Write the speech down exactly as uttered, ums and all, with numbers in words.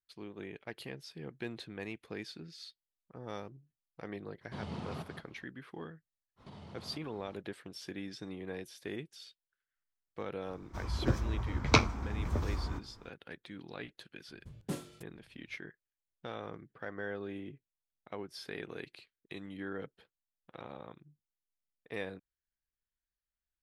Absolutely. I can't say I've been to many places. Um, I mean, like I haven't left the country before. I've seen a lot of different cities in the United States, but um, I certainly do have many places that I do like to visit in the future. Um, primarily, I would say like in Europe, um, and